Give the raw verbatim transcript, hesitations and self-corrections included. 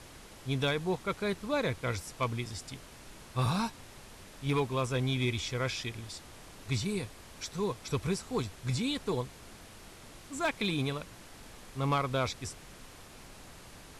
Не дай бог, какая тварь окажется поблизости. А? Его глаза неверяще расширились. Где? Что? Что происходит? Где это он? Заклинило. На мордашке